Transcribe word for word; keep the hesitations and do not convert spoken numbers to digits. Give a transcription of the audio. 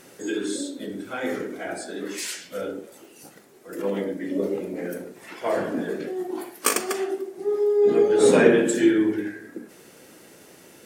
this entire passage, but we're going to be looking at part of it. I've decided to